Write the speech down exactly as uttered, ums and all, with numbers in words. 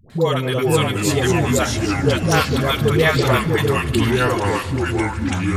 Ancora nella zona di Siracusa, già tanto martoriata dal petrolchimico.